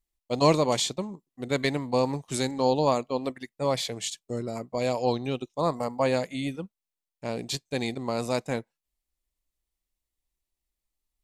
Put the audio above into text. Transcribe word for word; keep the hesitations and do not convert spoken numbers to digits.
Ben orada başladım. Bir de benim babamın kuzeninin oğlu vardı. Onunla birlikte başlamıştık böyle abi. Bayağı oynuyorduk falan. Ben bayağı iyiydim. Yani cidden iyiydim. Ben zaten